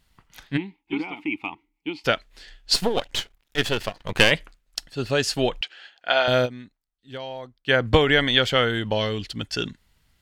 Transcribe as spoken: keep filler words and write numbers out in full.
Mm, just det. FIFA. Just det. Svårt i FIFA, okej. Okay. FIFA är svårt. Um, jag börjar med, jag kör ju bara Ultimate Team.